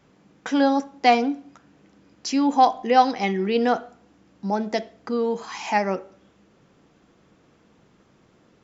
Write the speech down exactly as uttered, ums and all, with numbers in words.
Cleo Thang, Chew Hock Leong and Leonard Montague Harrod